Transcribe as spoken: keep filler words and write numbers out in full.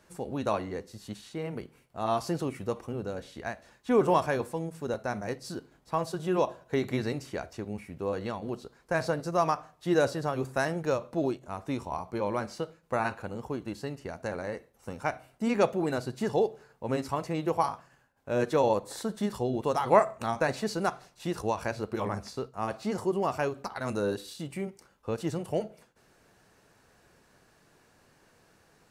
味道也极其鲜美啊，深受许多朋友的喜爱。鸡肉中啊含有丰富的蛋白质，常吃鸡肉可以给人体啊提供许多营养物质。但是你知道吗？鸡的身上有三个部位啊，最好啊不要乱吃，不然可能会对身体啊带来损害。第一个部位呢是鸡头，我们常听一句话，呃叫吃鸡头做大官啊，但其实呢鸡头啊还是不要乱吃啊，鸡头中啊含有大量的细菌和寄生虫。